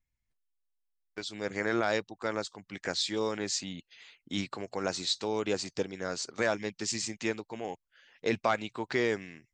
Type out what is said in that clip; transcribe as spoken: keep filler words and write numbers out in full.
te sumergen en la época, en las complicaciones y, y como con las historias y terminas realmente sí sintiendo como el pánico que, mm,